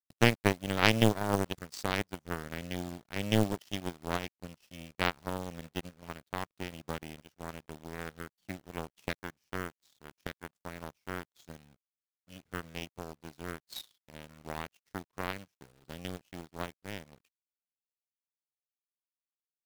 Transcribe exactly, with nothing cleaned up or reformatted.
think that, you know, I knew all the different sides of her, and I knew I knew what she was like when she got home and didn't want to talk to anybody and just wanted to wear her cute little checkered shirts or checkered flannel shirts and eat her maple desserts and watch true crime shows. I knew what she was like then.